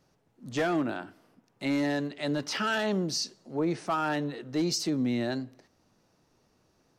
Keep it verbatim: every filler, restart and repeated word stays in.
Jonah. And, and the times we find these two men